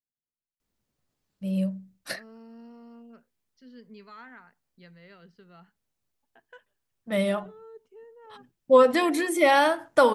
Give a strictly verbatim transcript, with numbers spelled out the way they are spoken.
没有。呃，就是尼瓦拉也没有是吧？没有。哦，天呐，我就之前抖